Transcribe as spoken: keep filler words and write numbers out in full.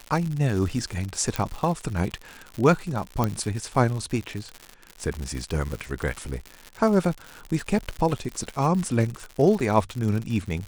I know he's going to sit up half the night, working up points for his final speeches," said Missus Dermot regretfully. "However, we've kept politics at arm's length all the afternoon and evening,